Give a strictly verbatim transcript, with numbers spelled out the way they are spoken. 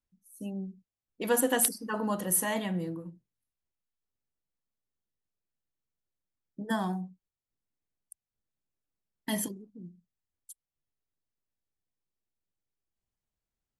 Sim. E você tá assistindo alguma outra série, amigo? Não. É sobre o quê?